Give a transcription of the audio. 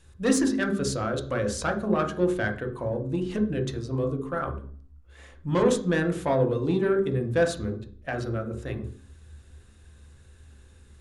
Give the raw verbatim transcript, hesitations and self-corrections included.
This is emphasized by a psychological factor called the hypnotism of the crowd. Most men follow a leader in investment as another thing.